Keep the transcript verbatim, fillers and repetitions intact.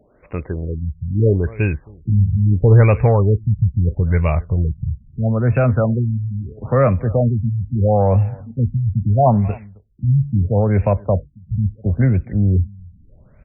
Möjligtvis. På det hela taget så det blir värt det. Ja, men det känns ändå skönt. Det kan vi ha ett land. Så har vi fattat beslut i